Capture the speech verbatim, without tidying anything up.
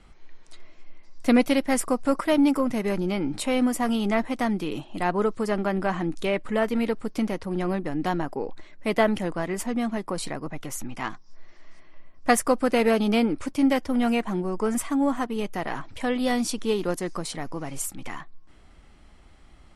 드미트리 페스코프 크렘린궁 대변인은 최무상이 이날 회담 뒤 라브로프 장관과 함께 블라디미르 푸틴 대통령을 면담하고 회담 결과를 설명할 것이라고 밝혔습니다. 페스코프 대변인은 푸틴 대통령의 방북은 상호 합의에 따라 편리한 시기에 이뤄질 것이라고 말했습니다.